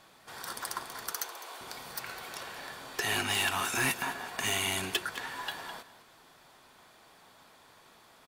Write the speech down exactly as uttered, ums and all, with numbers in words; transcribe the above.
down there like that, and